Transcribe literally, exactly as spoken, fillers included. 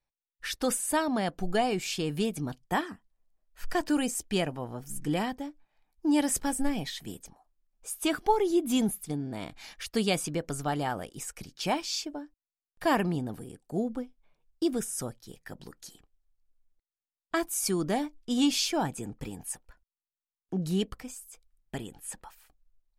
что самая пугающая ведьма та, в которой с первого взгляда не распознаешь ведьму. С тех пор единственное, что я себе позволяла из кричащего, карминовые губы и высокие каблуки. Отсюда еще один принцип. Гибкость принципов.